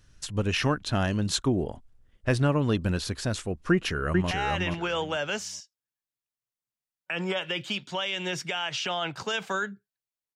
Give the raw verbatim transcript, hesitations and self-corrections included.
but a short time in school, has not only been a successful preacher among Chad and Will Levis, and yet they keep playing this guy Sean Clifford